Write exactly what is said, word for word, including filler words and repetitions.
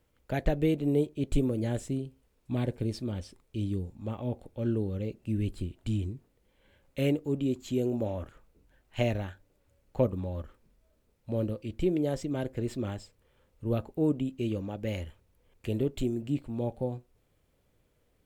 Kata bed ni itimo nyasi mar Krismas e yo ma ok oluwore gi weche din, en odiechieng' mor, hera kod mor. Mondo itim nyasi mar Krismas, rwak odi e yo maber, kendo tim gik moko